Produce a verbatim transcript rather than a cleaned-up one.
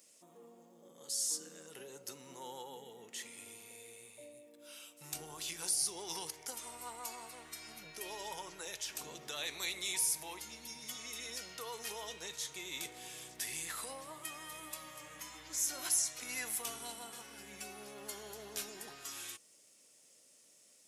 Серед ночі моя золота донечко, дай мені свої долонечки, тихо заспіваю.